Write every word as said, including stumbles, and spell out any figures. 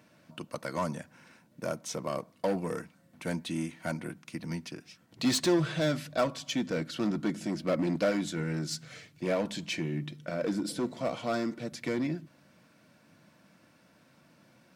to Patagonia. That's about over twenty hundred kilometers. Do you still have altitude there? Because one of the big things about Mendoza is the altitude. Uh, is it still quite high in Patagonia?